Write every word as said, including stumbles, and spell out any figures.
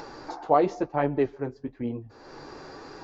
twice the time difference between